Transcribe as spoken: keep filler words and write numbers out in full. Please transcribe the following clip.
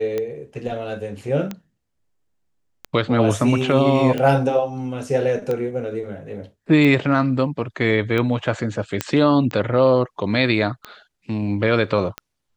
eh, te llama la atención? Pues me O gusta así mucho, random, así aleatorio. Bueno, dime, dime. sí, random, porque veo mucha ciencia ficción, terror, comedia, mm, veo de todo.